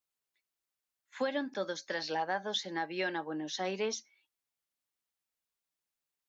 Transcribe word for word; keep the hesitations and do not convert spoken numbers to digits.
Fueron todos trasladados en avión a Buenos Aires